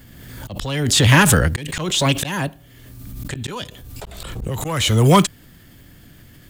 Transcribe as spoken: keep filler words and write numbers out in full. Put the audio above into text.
a player to have her. A good coach like that could do it. No question. The one